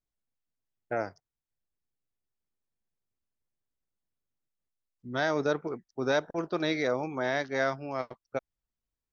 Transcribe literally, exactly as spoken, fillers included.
हाँ, मैं उधर उदयपुर तो नहीं गया हूँ, मैं गया हूँ आपका